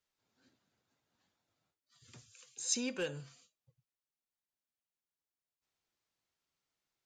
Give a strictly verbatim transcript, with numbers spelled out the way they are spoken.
sieben